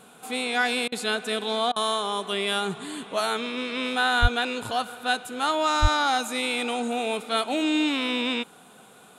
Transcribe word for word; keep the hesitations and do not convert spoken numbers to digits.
في عيشة راضية وأما من خفت موازينه فأم